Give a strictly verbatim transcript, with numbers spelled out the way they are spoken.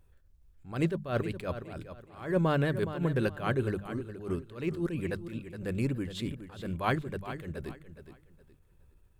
மனித பார்வைக்கு அப்பால் ஆழமான வெப்பமண்டல காடுகளுக்குள் ஒரு தொலைதூர இடத்தில் இந்த நீர்வீழ்ச்சி அதன் வாழ்விடத்தைக் கண்டது.